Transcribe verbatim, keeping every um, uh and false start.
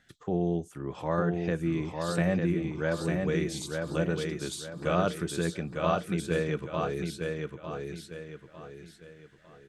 pull through hard, pull heavy, hard, sandy, heavy, and gravelly wastes led us to this god-forsaken botany bay of a place.